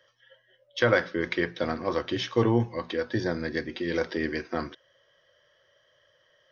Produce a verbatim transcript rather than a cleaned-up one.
Cselekvőképtelen az a kiskorú, aki a tizennegyedik életévét nem